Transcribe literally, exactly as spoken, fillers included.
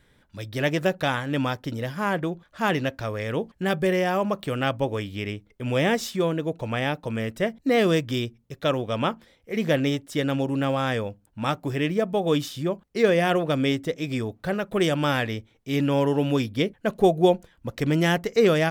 Maingira Githaka nĩ makinyire handũ harĩ na kawerũ na mbere yao makiona mbogo igĩrĩ. Ĩmwe yacio nĩ gũkoma yakomete na ĩyo ĩngĩ ĩkarũgama ĩriganĩtie na mũruna wayo. Makuhĩrĩria mbogo icio, ĩyo yarũgamĩte ĩgĩũka na kũrĩa marĩ ĩna ũrũrũ mũingĩ, na kwoguo makĩmenya atĩ ĩyo ya